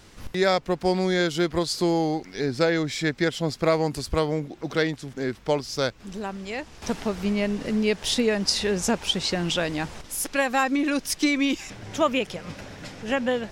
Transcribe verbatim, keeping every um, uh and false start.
Ja proponuję, żeby po prostu zajął się pierwszą sprawą, to sprawą Ukraińców w Polsce. Dla mnie to powinien nie przyjąć zaprzysiężenia. Sprawami ludzkimi. Człowiekiem, żeby